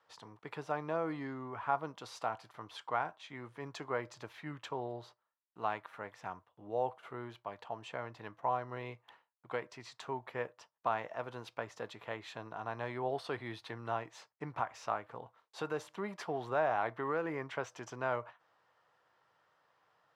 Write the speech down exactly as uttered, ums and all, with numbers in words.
because I know you haven't just started from scratch. You've integrated a few tools, like, for example, Walkthroughs by Tom Sherrington in Primary, the Great Teacher Toolkit by Evidence-Based Education, and I know you also use Jim Knight's Impact Cycle. So there's three tools there. I'd be really interested to know